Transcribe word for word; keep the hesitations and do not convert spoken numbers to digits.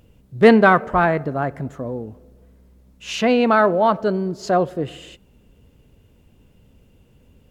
Bend our pride to thy control. Shame our wanton selfish